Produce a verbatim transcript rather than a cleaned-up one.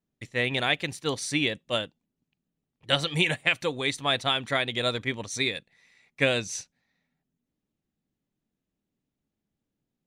thing, and I can still see it, but doesn't mean I have to waste my time trying to get other people to see it, because